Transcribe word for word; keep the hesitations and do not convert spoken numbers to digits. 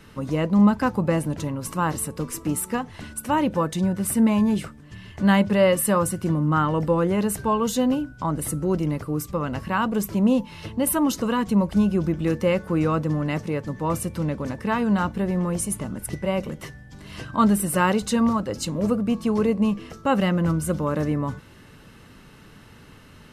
Jednu, ma kako beznačajnu stvar sa tog spiska, stvari počinju da se menjaju. Najpre se osetimo malo bolje raspoloženi, onda se budi neka uspavana hrabrost i mi ne samo što vratimo knjige u biblioteku i odemo u neprijatnu posetu, nego na kraju napravimo i sistematski pregled. Onda se zaričemo da ćemo uvek biti uredni, pa vremenom zaboravimo.